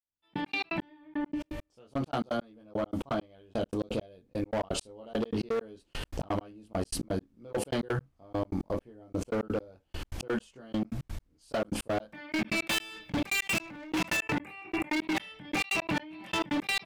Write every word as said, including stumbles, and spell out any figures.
So sometimes I don't even know what I'm playing. I just have to look at it and watch. So what I did here is um, I used my, my middle finger um, up here on the third uh, third string, seventh fret.